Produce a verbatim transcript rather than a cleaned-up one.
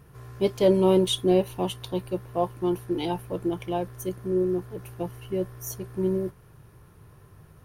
Mit der neuen Schnellfahrstrecke braucht man von Erfurt nach Leipzig nur noch etwa vierzig Minuten